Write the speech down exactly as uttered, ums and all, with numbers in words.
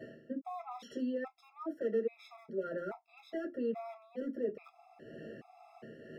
राष्ट्रीय फेडरेशन द्वारा क्रीडा नियंत्रित